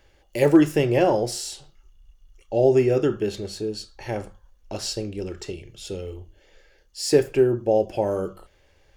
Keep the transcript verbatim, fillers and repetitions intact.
Everything else, all the other businesses have a singular team. So Sifter, Ballpark,